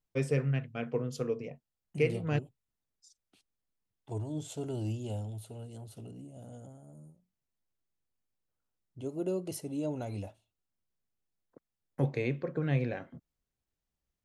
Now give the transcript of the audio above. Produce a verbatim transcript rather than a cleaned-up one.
puede ser un animal por un solo día. ¿Qué Ya, animal? por, por un solo día, un solo día, un solo día. Yo creo que sería un águila. Ok, porque un águila.